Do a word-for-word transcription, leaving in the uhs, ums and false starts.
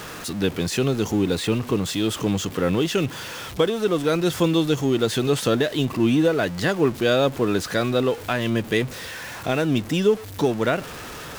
de pensiones de jubilación conocidos como superannuation. Varios de los grandes fondos de jubilación de Australia, incluida la ya golpeada por el escándalo A M P, han admitido cobrar